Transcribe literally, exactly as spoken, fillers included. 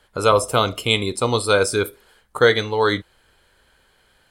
as I was telling Candy, it's almost as if Craig and Lori